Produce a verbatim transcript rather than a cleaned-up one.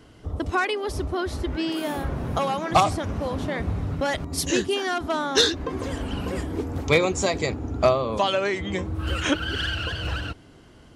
The party was supposed to be, uh... Oh, I want to uh. see something cool, sure. But speaking of, um... Wait one second. Oh. Following.